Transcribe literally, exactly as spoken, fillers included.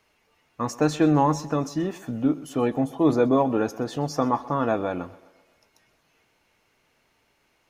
Un stationnement incitatif de serait construit aux abords de la station Saint-Martin à Laval.